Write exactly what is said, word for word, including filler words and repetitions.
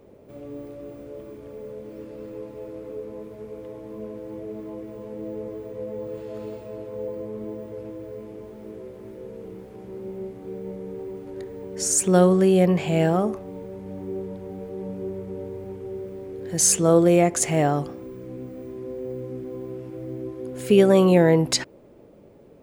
Slowly inhale, and slowly exhale, feeling your entire